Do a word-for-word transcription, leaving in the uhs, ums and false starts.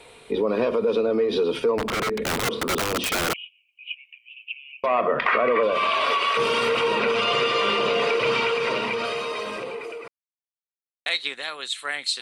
He's won a half a dozen Emmys as a film critic and host of his own show. Barber, right over there. Thank you. That was Frank Sinatra.